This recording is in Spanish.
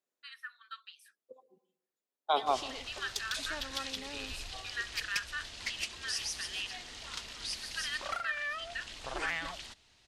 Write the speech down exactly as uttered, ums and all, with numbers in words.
en el segundo piso. Ajá. En la última casa, en la terraza, tienen unas escaleras. Esas paredes son parecitas.